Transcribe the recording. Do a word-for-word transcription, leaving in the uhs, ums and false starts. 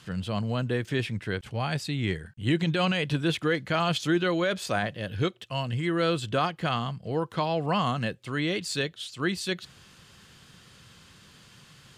on one-day fishing trips twice a year. You can donate to this great cause through their website at hooked on heroes dot com or call Ron at three eight six, three six